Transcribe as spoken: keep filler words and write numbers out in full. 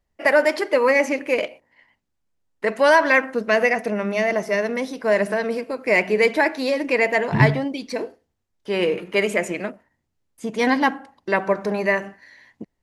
Pero de hecho te voy a decir que te puedo hablar pues más de gastronomía de la Ciudad de México, del Estado de México, que de aquí. De hecho, aquí en Querétaro hay un dicho que, que dice así, ¿no? Si tienes la, la oportunidad